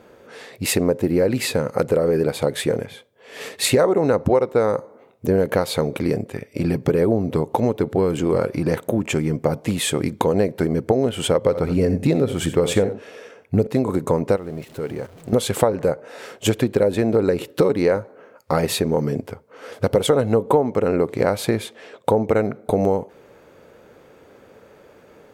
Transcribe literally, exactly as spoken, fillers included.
y se materializa a través de las acciones. Si abro una puerta de una casa a un cliente y le pregunto cómo te puedo ayudar y la escucho y empatizo y conecto y me pongo en sus zapatos y entiendo su situación, no tengo que contarle mi historia. No hace falta. Yo estoy trayendo la historia a ese momento. Las personas no compran lo que haces, compran cómo